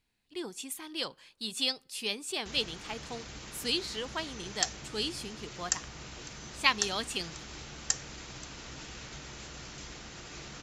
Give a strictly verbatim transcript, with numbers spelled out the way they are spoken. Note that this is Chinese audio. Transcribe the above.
六七三六已经全线为您开通，随时欢迎您的垂询与拨打。下面有请。